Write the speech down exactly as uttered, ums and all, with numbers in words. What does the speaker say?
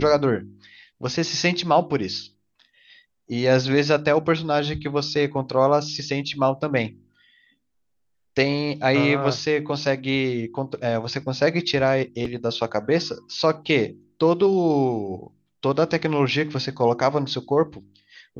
jogador. Você se sente mal por isso. E às vezes até o personagem que você controla se sente mal também. Tem, aí Ah, você consegue, contro- é, você consegue tirar ele da sua cabeça, só que todo, toda a tecnologia que você colocava no seu corpo,